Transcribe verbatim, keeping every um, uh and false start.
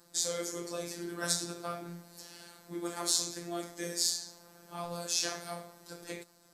So if we play through the rest of the pattern, we would have something like this. I'll uh, shout out the pick.